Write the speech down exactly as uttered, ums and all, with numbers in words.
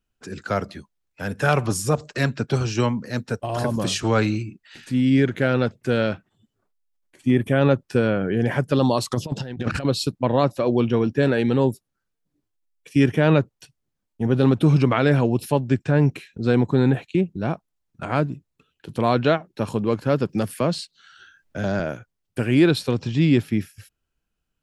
الكارديو، يعني تعرف بالضبط امتى تهجم امتى تخف آه شوي. كثير كانت كثير كانت يعني حتى لما اسقطتها يمكن خمس ست مرات في اول جولتين ايمنوف، كثير كانت يعني بدل ما تهجم عليها وتفضي التانك زي ما كنا نحكي، لا عادي تتراجع تاخذ وقتها تتنفس. آه تغيير استراتيجية في